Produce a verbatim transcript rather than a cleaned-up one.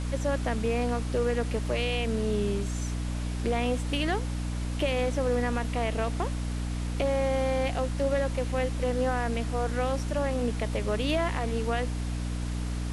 Eso también obtuve lo que fue mis Blind Estilo, que es sobre una marca de ropa. Eh, obtuve lo que fue el premio a mejor rostro en mi categoría, al igual